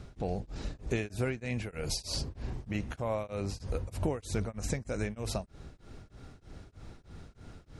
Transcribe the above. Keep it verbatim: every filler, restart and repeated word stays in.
is very dangerous because, of course, they're going to think that they know something.